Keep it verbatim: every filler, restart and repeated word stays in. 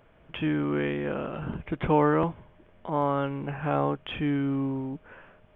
to a uh, tutorial on how to